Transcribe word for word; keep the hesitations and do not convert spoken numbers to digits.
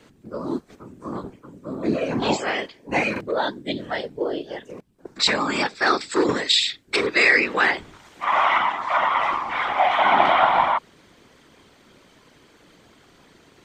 He said, "Blood in my boy." Julia felt foolish and very wet.